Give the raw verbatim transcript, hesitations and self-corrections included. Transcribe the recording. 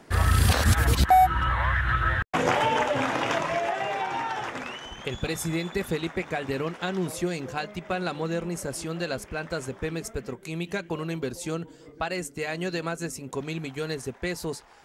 El presidente Felipe Calderón anunció en Jaltipan la modernización de las plantas de Pemex Petroquímica con una inversión para este año de más de cinco mil millones de pesos.